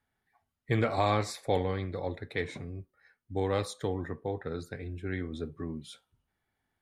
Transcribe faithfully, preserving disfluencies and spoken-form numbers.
In the hours following the altercation, Boras told reporters the injury was a bruise.